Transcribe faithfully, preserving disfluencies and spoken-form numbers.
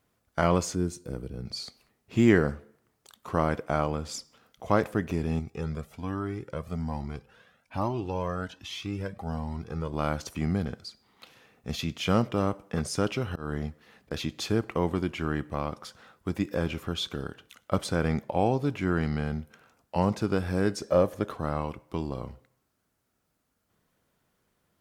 Alice's evidence. "Here!" cried Alice, quite forgetting in the flurry of the moment how large she had grown in the last few minutes. And she jumped up in such a hurry that she tipped over the jury box with the edge of her skirt, upsetting all the jurymen onto the heads of the crowd below.